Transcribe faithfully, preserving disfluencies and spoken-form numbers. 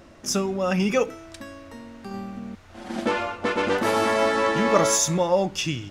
So, uh, here you go. You got a small key.